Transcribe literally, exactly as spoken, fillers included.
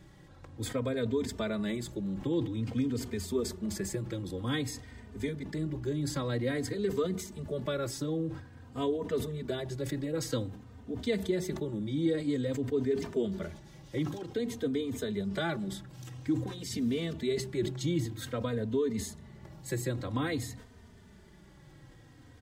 Os trabalhadores paranaenses como um todo, incluindo as pessoas com sessenta anos ou mais, vêm obtendo ganhos salariais relevantes em comparação a outras unidades da federação, o que aquece a economia e eleva o poder de compra. É importante também salientarmos que o conhecimento e a expertise dos trabalhadores sessenta a mais